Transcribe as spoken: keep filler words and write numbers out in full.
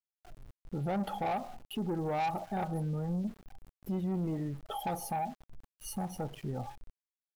vingt-trois Pied de Loire Hervé Mouhne, dix-huit mille trois cents Saint-Satur